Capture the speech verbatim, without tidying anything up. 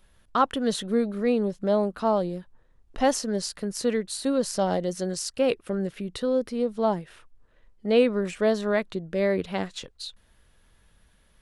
Optimists grew green with melancholia. Pessimists considered suicide as an escape from the futility of life. Neighbors resurrected buried hatchets.